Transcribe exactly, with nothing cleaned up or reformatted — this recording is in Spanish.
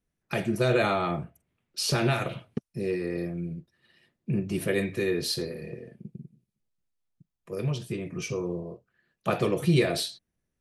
ayudar a sanar eh, diferentes, eh, podemos decir incluso patologías